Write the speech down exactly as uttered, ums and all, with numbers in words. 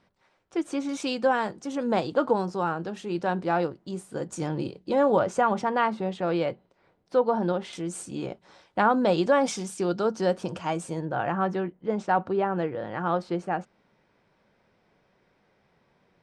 这其实是一段，就是每一个工作啊，都是一段比较有意思的经历。因为我像我上大学的时候也做过很多实习，然后每一段实习我都觉得挺开心的，然后就认识到不一样的人，然后学习到